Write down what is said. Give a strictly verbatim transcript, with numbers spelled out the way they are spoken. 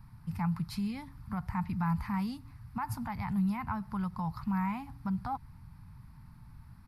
កម្ពុជារដ្ឋាភិបាលថៃបានសម្រេចអនុញ្ញាតឲ្យពលករខ្មែរបន្ត